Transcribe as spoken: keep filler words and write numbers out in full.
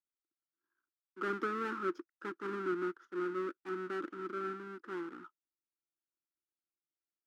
Gondolja, hogy Catalina megfelelő ember erre a munkára?